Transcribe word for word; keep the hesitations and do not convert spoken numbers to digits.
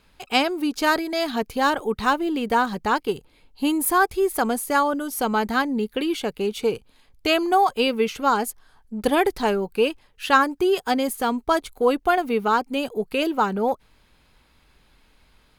એમ વિચારીને હથિયાર ઉઠાવી લીધા હતા કે હિંસાથી સમસ્યાઓનું સમાધાન નીકળી શકે છે, તેમનો એ વિશ્વાસ દૃઢ થયો કે શાંતિ અને સંપ જ કોઈ પણ વિવાદને ઉકેલવાનો